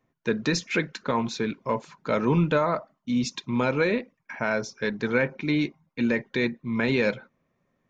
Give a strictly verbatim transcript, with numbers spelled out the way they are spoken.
The District Council of Karoonda East Murray has a directly elected mayor.